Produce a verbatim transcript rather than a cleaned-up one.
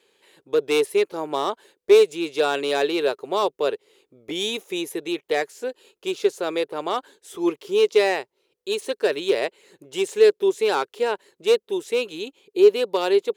बदेसें थमां भेजी जाने आह्‌ली रकमा उप्पर बीह् फीसदी टैक्स किश समें थमां सुर्खियें च ऐ, इस करियै जिसलै तुसें आखेआ जे तुसें गी एह्दे बारे च